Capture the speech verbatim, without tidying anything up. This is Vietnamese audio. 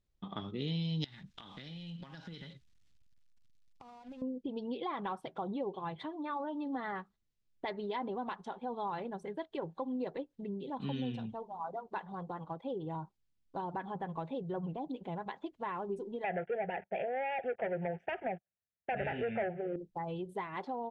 ở, ở cái nhà hàng- ở cái quán cà phê đấy. Ờ, mình thì mình nghĩ là nó sẽ có nhiều gói khác nhau đấy, nhưng mà tại vì á, nếu mà bạn chọn theo gói ấy, nó sẽ rất kiểu công nghiệp ấy, mình nghĩ là không nên chọn Ừm, theo gói đâu. Bạn hoàn toàn có thể ờ, ờ, bạn hoàn toàn có thể lồng ghép những cái mà bạn thích vào ấy. Ví dụ như là đầu tiên là bạn sẽ yêu cầu về màu sắc này, sau đó bạn yêu cầu ừm, về cái giá cho